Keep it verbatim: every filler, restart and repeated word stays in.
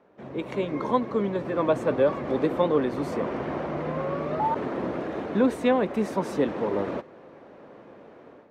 et créer une grande communauté d'ambassadeurs pour défendre les océans. L'océan est essentiel pour l'homme.